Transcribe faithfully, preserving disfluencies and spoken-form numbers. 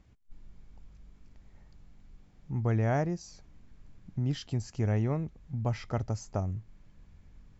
borealis мишкинский район башкортостан